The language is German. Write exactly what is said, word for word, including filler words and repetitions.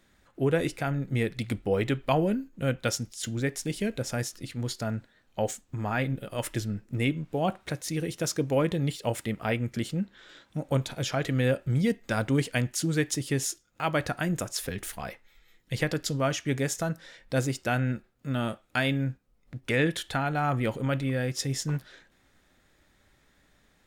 Oder ich kann mir die Gebäude bauen, das sind zusätzliche, das heißt, ich muss dann auf, mein, auf diesem Nebenboard platziere ich das Gebäude, nicht auf dem eigentlichen und schalte mir, mir dadurch ein zusätzliches Arbeitereinsatzfeld frei. Ich hatte zum Beispiel gestern, dass ich dann eine, ein Geldtaler, wie auch immer die da jetzt hießen,